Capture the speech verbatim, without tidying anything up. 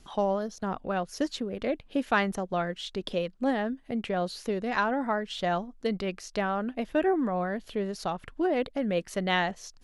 hull is not well situated, he finds a large decayed limb and drills through the outer hard shell, then digs down a foot or more through the soft wood and makes a nest.